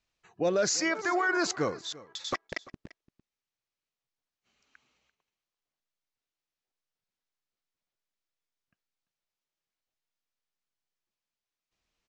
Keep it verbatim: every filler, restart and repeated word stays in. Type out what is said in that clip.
Well, let's see if the where this goes.